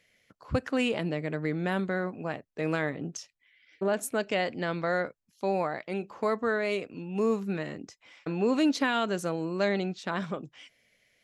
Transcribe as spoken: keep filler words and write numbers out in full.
quickly and they're going to remember what they learned. Let's look at number four, incorporate movement. A moving child is a learning child.